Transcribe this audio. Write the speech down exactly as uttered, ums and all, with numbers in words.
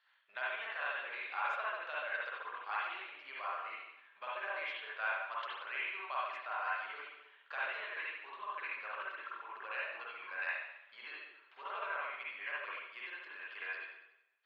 நவீன காலங்களில் அரசாங்கத்தால் நடத்தப்படும் அகில இந்திய வானொலி, பங்களாதேஷ் பெத்தார் மற்றும் ரேடியோ பாகிஸ்தான் ஆகியவை கலைஞர்களை பொதுமக்களின் கவனத்திற்கு கொண்டு வர உதவியுள்ளன. இது புரவலர் அமைப்பின் இழப்பை எதிர்த்து நிற்கிறது.